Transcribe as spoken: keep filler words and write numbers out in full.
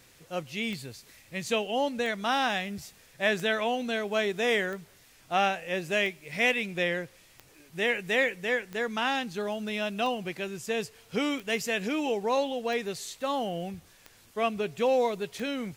of Jesus. And so on their minds, as they're on their way there, uh, as they heading there, their their their their minds are on the unknown, because it says, "Who?" They said, "Who will roll away the stone from the door of the tomb